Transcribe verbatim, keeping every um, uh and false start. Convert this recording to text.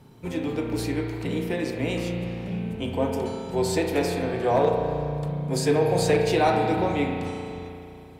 De dúvida possível, porque infelizmente, enquanto você estiver assistindo a videoaula, você não consegue tirar a dúvida comigo.